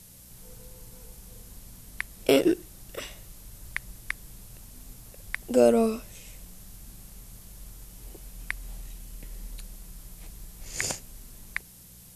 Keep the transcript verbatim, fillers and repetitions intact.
in garage.